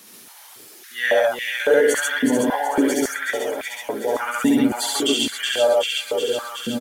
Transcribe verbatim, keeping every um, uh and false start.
Yeah, yeah. Very